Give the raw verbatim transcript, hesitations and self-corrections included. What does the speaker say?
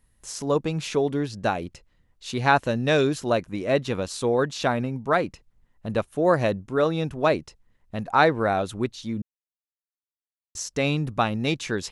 sloping shoulders dight. She hath a nose like the edge of a sword shining bright, and a forehead brilliant white, and eyebrows which you stained by nature's